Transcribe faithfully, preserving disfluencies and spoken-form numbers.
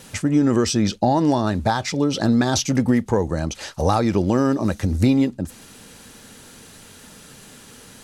Oxford University's online bachelor's and master's degree programs allow you to learn on a convenient and